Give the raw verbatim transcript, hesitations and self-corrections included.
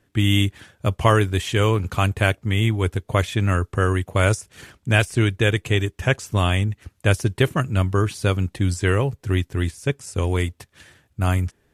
be a part of the show and contact me with a question or a prayer request. And that's through a dedicated text line. That's a different number, seven two zero, three three six, zero eight nine.